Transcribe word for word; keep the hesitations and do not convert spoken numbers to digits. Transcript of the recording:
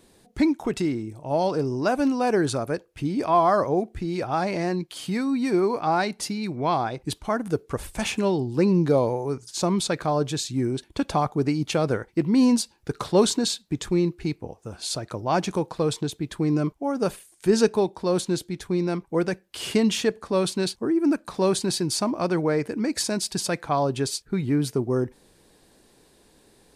Propinquity, all eleven letters of it, P R O P I N Q U I T Y, is part of the professional lingo some psychologists use to talk with each other. It means the closeness between people, the psychological closeness between them, or the physical closeness between them, or the kinship closeness, or even the closeness in some other way that makes sense to psychologists who use the word